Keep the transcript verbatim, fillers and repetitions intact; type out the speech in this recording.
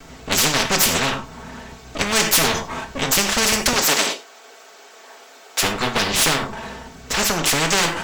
已经来不及了，因为酒已经喝进肚子里。整个晚上，他总觉得